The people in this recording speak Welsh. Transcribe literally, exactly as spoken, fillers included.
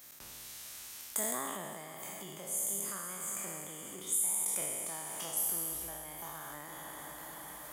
Dyna rhyfedd i ddysgu hanes Cymru i'r set gyntaf dros ddwy flynedd a hanner.